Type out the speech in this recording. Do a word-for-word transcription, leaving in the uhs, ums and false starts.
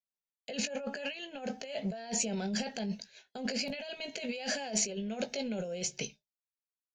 El Ferrocarril Norte va hacia Manhattan, aunque generalmente viaja hacia el norte-noroeste.